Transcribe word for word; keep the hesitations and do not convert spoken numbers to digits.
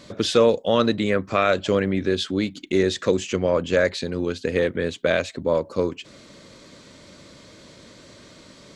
Episode on the D M Pod. Joining me this week is Coach Jamal Jackson, who was the head men's basketball coach.